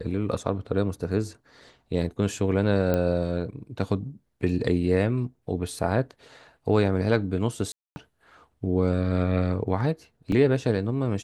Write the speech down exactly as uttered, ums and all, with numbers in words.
يقللوا الاسعار بطريقه مستفزه. يعني تكون الشغلانه تاخد بالايام وبالساعات، هو يعملها لك بنص. و... وعادي ليه يا باشا؟ لان هم مش